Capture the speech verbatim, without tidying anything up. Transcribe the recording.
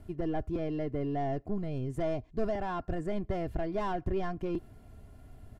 dell'A T L del Cuneese, dove era presente fra gli altri anche